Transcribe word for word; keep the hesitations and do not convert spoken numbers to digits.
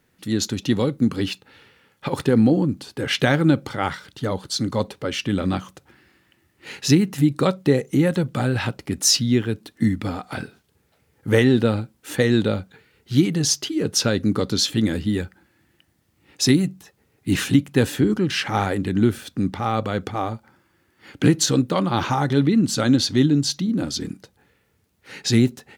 wie es durch die Wolken bricht. Auch der Mond, der Sterne Pracht, jauchzen Gott bei stiller Nacht. Seht, wie Gott der Erde Ball hat gezieret überall. Wälder, Felder, jedes Tier zeigen Gottes Finger hier. Seht, wie fliegt der Vögel Schar in den Lüften Paar bei Paar. Blitz und Donner, Hagel, Wind seines Willens Diener sind. Seht,